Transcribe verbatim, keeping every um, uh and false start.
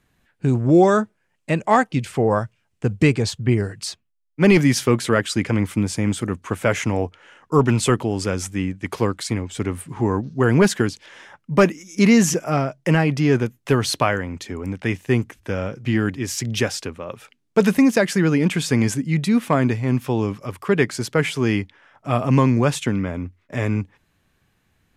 who wore and argued for the biggest beards. Many of these folks are actually coming from the same sort of professional urban circles as the the clerks, you know, sort of who are wearing whiskers. But it is uh, an idea that they're aspiring to and that they think the beard is suggestive of. But the thing that's actually really interesting is that you do find a handful of, of critics, especially uh, among Western men. And